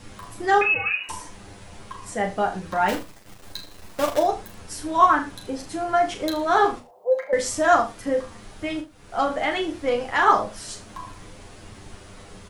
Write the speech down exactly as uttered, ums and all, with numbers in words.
No, said Button-Bright. The old swan is too much in love with herself to think of anything else.